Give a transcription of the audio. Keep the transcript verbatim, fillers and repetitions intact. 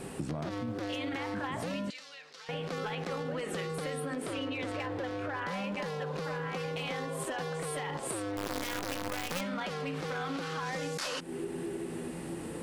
In math class we do it right like a wizard. Sizzling seniors got the pride, got the pride and success. Now we bragging like we from Hardy's.